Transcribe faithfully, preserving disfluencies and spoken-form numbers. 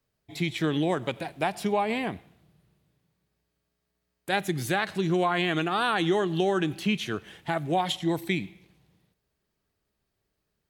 teacher and Lord, but that, that's who I am. That's exactly who I am. And I, your Lord and teacher, have washed your feet.